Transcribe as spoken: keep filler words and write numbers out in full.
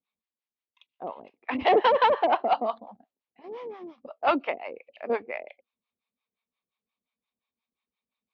Oh my god. Okay, okay.